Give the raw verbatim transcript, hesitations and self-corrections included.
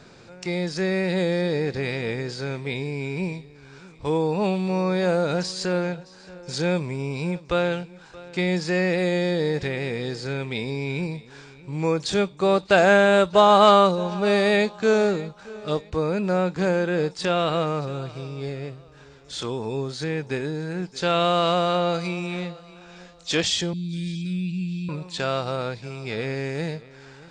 के ज़ेरे ज़मीं हो मुयस्सर, ज़मीं पर के ज़ेरे ज़मीं मुझको तैबा में एक अपना घर चाहिए, सोज़ दिल चाहिए, चश्म चाहिए।